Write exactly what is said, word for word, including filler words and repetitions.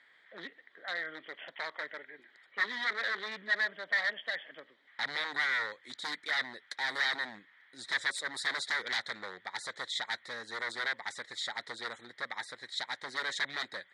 አመንጎ ኢትዮጵያን ጣሊያንን ዝተፈጸሙ ሰለስተ ውዕላት ኣለዉ በ1900 በ1902 በ1908